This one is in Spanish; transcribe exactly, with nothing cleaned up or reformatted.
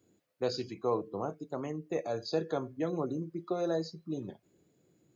Clasificó automáticamente al ser campeón olímpico de la disciplina.